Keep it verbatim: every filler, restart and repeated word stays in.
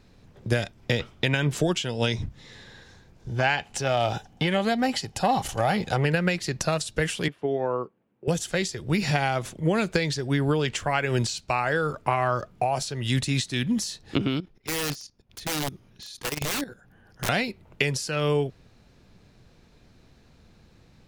That and unfortunately, that uh, you know that makes it tough, right? I mean, that makes it tough, especially for. Let's face it. We have one of the things that we really try to inspire our awesome U T students mm-hmm. is to stay here, right? And so